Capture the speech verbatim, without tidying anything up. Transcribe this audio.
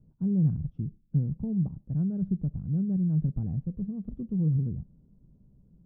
allenarci, eh, combattere, andare sul tatami, andare in altre palestre, possiamo fare tutto quello che vogliamo.